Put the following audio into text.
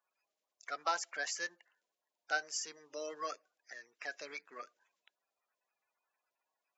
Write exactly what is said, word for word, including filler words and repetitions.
Gambas Crescent, Tan Sim Boh Road and Catterick Road.